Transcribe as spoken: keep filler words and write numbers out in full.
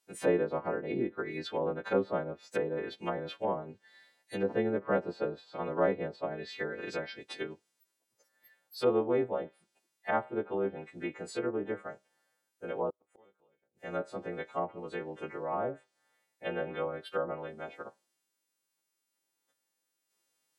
and theta is one hundred eighty degrees, well then the cosine of theta is minus one, and the thing in the parenthesis on the right-hand side is here is actually two. So the wavelength after the collision can be considerably different than it was before the collision, and that's something that Compton was able to derive and then go and experimentally measure.